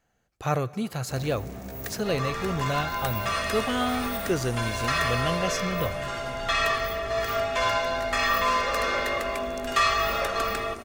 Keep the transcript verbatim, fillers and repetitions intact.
भारतनि थासारियाव सोलायनायखौ नुना आं गोबां गोजोन मिजिं मोनदांगासिनो दं।